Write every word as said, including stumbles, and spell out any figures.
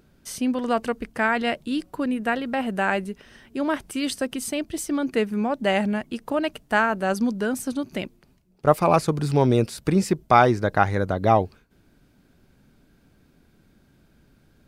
Símbolo da Tropicália, ícone da liberdade e uma artista que sempre se manteve moderna e conectada às mudanças no tempo. Para falar sobre os momentos principais da carreira da Gal,